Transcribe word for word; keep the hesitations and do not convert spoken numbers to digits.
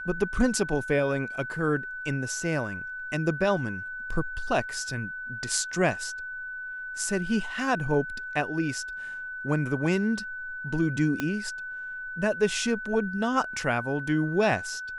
But the principal failing occurred in the sailing, and the bellman, perplexed and distressed, said he had hoped, at least, when the wind blew due east, that the ship would not travel due west.